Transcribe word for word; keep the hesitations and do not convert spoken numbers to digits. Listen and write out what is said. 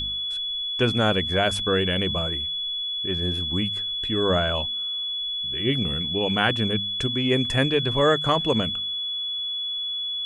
does not exasperate anybody. It is weak, puerile. The ignorant will imagine it to be intended for a compliment.